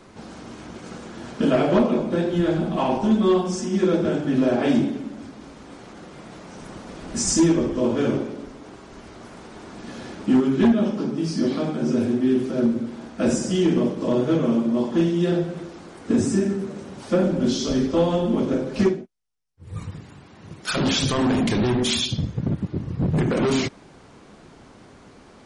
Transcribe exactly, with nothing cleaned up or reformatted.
العبارة الثانية أعطنا سيرة بلا عيب، السيرة الطاهرة. يقول لنا القديس يوحنا ذهبي الفم: السيرة الطاهرة النقية تسد فم الشيطان وتبكيه. تخلي الشيطان ما يتكلمش، يبقى له